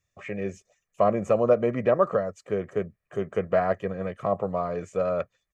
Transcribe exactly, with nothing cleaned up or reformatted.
option is finding someone that maybe Democrats could could could could back in, in a compromise uh,